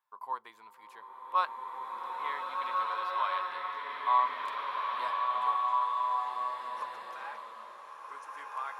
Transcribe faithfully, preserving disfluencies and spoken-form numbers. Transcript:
record these in the future. But here, you can enjoy this while I edit. Um, yeah, enjoy. Welcome back. Booth Review Podcast.